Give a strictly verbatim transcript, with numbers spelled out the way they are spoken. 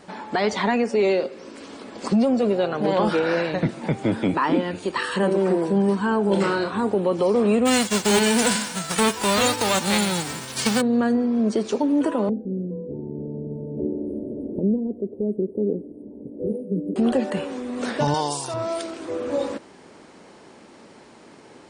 말 잘하겠어. 얘 긍정적이잖아, 모든 게. 말 이렇게 다 알아듣고 음. 공부하고 막 하고 뭐 너를 위로해주고. 그럴 것 같아. 음. 지금만 이제 조금 힘들어. 음. 엄마가 또 도와줄 거고. 힘들 때. 아.